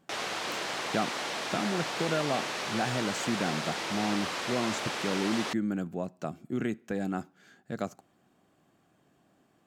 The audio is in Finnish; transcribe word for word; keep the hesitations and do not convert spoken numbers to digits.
Ja tämä on mulle todella lähellä sydäntä. Mä oon luonnollisestikin ollut yli kymmenen vuotta yrittäjänä. Ekat